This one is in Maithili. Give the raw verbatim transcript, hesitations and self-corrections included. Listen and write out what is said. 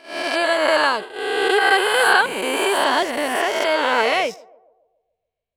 जीवन दिलक। ई वजह से सांस फूलता चल रहा है।